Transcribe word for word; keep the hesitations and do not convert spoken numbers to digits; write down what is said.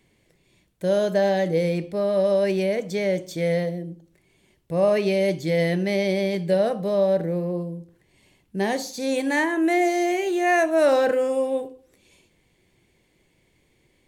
To dalej pojedziecie, pojedziemy do Boru, naścinamy jaworu.